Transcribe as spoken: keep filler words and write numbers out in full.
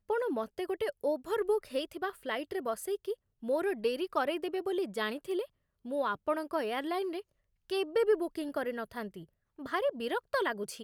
ଆପଣ ମତେ ଗୋଟେ ଓଭରବୁକ୍ ହେଇଥିବା ଫ୍ଲାଇଟ୍‌ରେ ବସେଇକି ମୋର ଡେରି କରେଇଦେବେ ବୋଲି ଜାଣିଥିଲେ ମୁଁ ଆପଣଙ୍କ ଏୟାରଲାଇନ୍‌ରେ କେବେ ବି ବୁକିଂ କରିନଥାନ୍ତି । ଭାରି ବିରକ୍ତ ଲାଗୁଛି ।